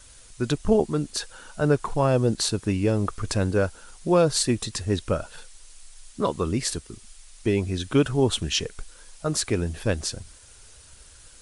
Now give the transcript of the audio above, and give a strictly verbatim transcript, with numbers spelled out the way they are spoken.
The deportment and acquirements of the young pretender were suited to his birth, not the least of them being his good horsemanship and skill in fencing.